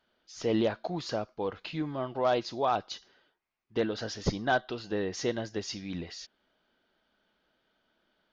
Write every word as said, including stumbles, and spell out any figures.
Se le acusa por Human Rights Watch de los asesinatos de decenas de civiles.